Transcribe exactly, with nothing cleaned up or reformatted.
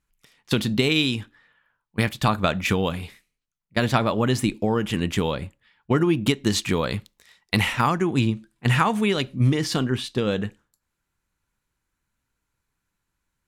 So today we have to talk about joy. We got to talk about what is the origin of joy. Where do we get this joy? And how do we, and how have we like misunderstood